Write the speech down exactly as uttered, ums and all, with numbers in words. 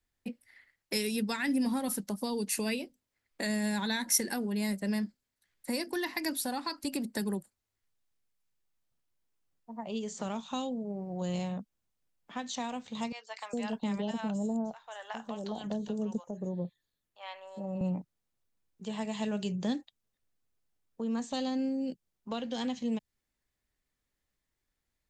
آه، يبقى عندي مهارة في التفاوض شوية، آه، على عكس الأول يعني. تمام. فهي كل حاجة بصراحة بتيجي بالتجربة. ده حقيقي الصراحة، ومحدش يعرف الحاجة إذا كان ده بيعرف كان بيعرف يعملها يعملها صح ولا لأ، صح ولا برضه لا، غير برضه غير بالتجربة بالتجربة يعني. يعني. دي حاجة حلوة جدا. ومثلا برضه أنا في